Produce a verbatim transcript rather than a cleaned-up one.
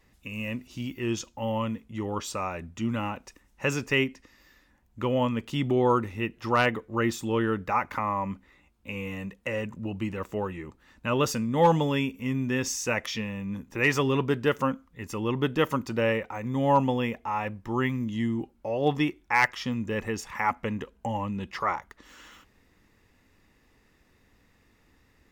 and he is on your side. Do not hesitate. Go on the keyboard, hit drag race lawyer dot com, and Ed will be there for you. Now listen, normally in this section, today's a little bit different. It's a little bit different today. I normally, I bring you all the action that has happened on the track.